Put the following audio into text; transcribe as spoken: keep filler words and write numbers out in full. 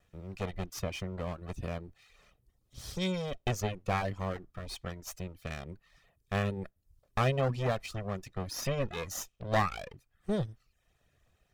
get a good session going with him. He is a diehard Bruce Springsteen fan, and I know he actually went to go see this live. Hmm.